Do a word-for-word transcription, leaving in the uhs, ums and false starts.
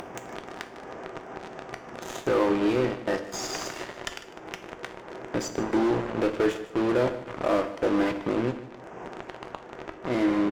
So yes, has to do the first product of the Mac Mini, and